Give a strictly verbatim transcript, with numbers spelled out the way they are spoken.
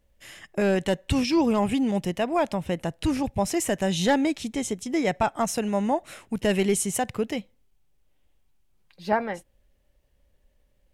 Euh, t'as toujours eu envie de monter ta boîte, en fait. T'as toujours pensé, ça t'a jamais quitté cette idée. Il n'y a pas un seul moment où t'avais laissé ça de côté. Jamais.